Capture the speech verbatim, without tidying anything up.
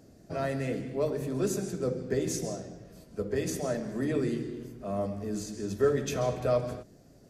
nine eight. Well, if you listen to the bass line, the bass line really um, is, is very chopped up.